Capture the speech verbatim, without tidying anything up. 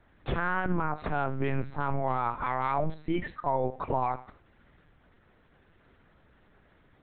Time must have been somewhere around six o'clock.